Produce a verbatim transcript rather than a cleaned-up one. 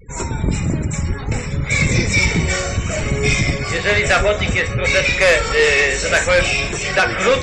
Jeżeli zawodnik jest troszeczkę, że tak powiem, za krótki,